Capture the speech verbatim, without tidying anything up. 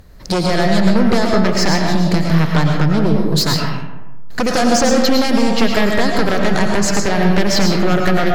Jajarannya menunda pemeriksaan hingga tahapan pemilu usai. Kedutaan Besar Cina di Jakarta keberatan atas keterangan pers yang dikeluarkan oleh